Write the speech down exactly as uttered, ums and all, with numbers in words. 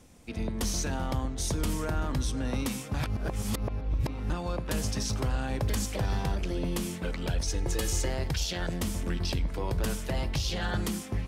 Sound surrounds me. Our best described as godly, at life's intersection, reaching for perfection.